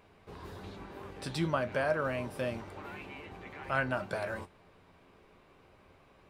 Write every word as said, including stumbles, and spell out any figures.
to do my batarang thing. Or not batarang.